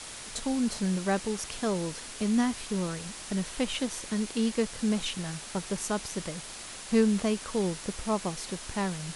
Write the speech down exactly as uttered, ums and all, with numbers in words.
Taunton the rebels killed, in their fury, an officious and eager commissioner of the subsidy, whom they called the Provost of Perrin.